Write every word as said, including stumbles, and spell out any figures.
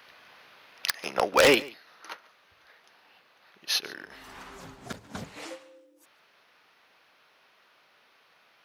Ain't no way. Yes, sir.